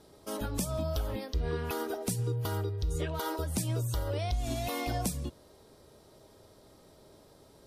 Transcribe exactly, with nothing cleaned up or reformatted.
Amor, entrar. Seu amorzinho sou eu.